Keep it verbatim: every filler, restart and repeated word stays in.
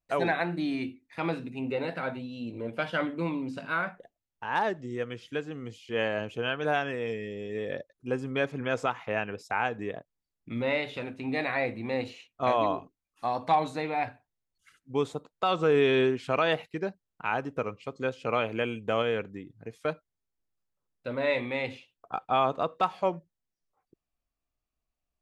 بس انا او عندي خمس بتنجانات عاديين، ما ينفعش اعمل بيهم المسقعه؟ عادي، هي مش لازم، مش مش هنعملها يعني لازم مية في المية صح يعني، بس عادي يعني. ماشي، انا بتنجان عادي ماشي اجيبه. اه اقطعه ازاي بقى؟ بص، هتقطعه زي شرايح كده عادي، طرنشات، اللي هي الشرايح اللي هي الدواير دي، عارفها؟ تمام ماشي. اه هتقطعهم